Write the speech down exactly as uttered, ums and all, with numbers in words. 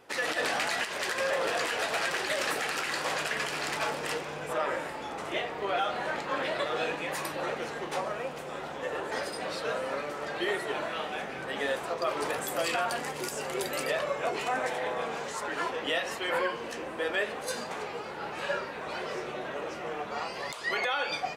Top up with a bit of soda. Yeah. Yeah, spoonful. Bit of mint. We're done.